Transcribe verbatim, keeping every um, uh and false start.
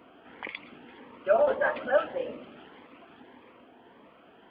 Doors are closing.